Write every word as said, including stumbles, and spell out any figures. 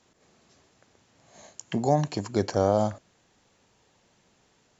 гонки в гта